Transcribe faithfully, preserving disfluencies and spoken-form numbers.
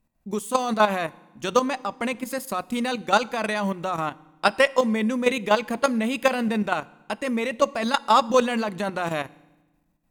ਗੁੱਸਾ ਆਉਂਦਾ ਹੈ ਜਦੋਂ ਮੈਂ ਆਪਣੇ ਕਿਸੇ ਸਾਥੀ ਨਾਲ ਗੱਲ ਕਰ ਰਿਹਾ ਹੁੰਦਾ ਹਾਂ ਅਤੇ ਉਹ ਮੈਨੂੰ ਮੇਰੀ ਗੱਲ ਖ਼ਤਮ ਨਹੀਂ ਕਰਨ ਦਿੰਦਾ ਅਤੇ ਮੇਰੇ ਤੋਂ ਪਹਿਲਾਂ ਆਪ ਬੋਲਣ ਲੱਗ ਜਾਂਦਾ ਹੈ।